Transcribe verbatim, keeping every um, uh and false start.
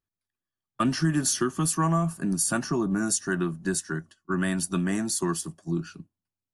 Untreated surface runoff in the Central Administrative District remains the main source of pollution.